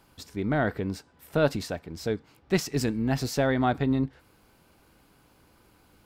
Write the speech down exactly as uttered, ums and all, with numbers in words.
to the Americans, thirty seconds. So this isn't necessary in my opinion.